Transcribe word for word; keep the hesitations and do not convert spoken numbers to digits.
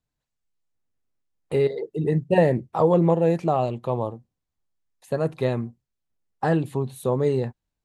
إيه الإنسان أول مرة يطلع على القمر في سنة كام؟ ألف وتسعمية